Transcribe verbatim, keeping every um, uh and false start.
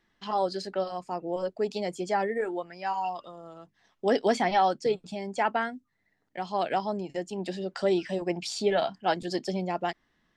号这是个法国规定的节假日，我们要呃，我我想要这一天加班，然后然后你的经理就是可以可以我给你批了，然后你就这这天加班。